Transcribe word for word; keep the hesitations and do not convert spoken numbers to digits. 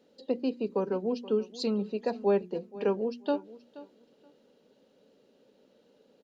específico "robustus" significa fuerte, robusto.